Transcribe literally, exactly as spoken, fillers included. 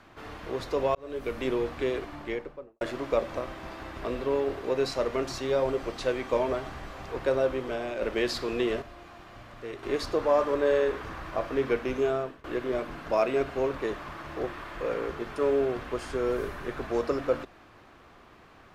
उस तो बाद उन्हें गड्डी रोक के गेट भनना शुरू करता। अंदरों वो सर्वेंट सीगा, उन्हें पूछा भी कौन है, वो कहता भी मैं रमेश सोनी है। तो इस तो बाद उन्हें अपनी गड्डी दियां जिहड़ियां बारियां खोल के वो विचों कुछ एक बोतल कड्ढी